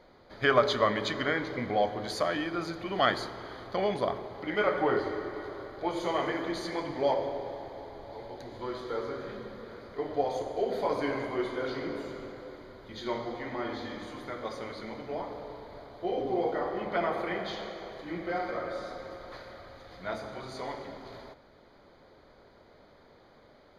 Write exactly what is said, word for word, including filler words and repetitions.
relativamente grande, com bloco de saídas e tudo mais. Então vamos lá. Primeira coisa, posicionamento em cima do bloco. Então, com os dois pés aqui, eu posso ou fazer os dois pés juntos, que te dá um pouquinho mais de sustentação em cima do bloco, ou colocar um pé na frente e um pé atrás, nessa posição aqui.